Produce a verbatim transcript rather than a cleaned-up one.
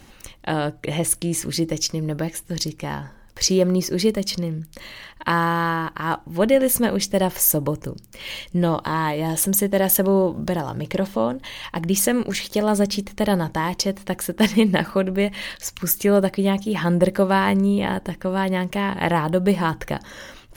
hezký s užitečným, nebo jak se to říká, příjemný s užitečným. A, a odjeli jsme už teda v sobotu. No a já jsem si teda sebou brala mikrofon a když jsem už chtěla začít teda natáčet, tak se tady na chodbě spustilo takový nějaký handrkování a taková nějaká rádoby hádka.